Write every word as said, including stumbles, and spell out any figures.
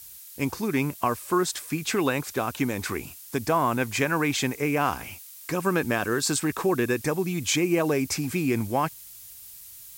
including our first feature-length documentary, The Dawn of Generation A I. Government Matters is recorded at W J L A T V in Washington.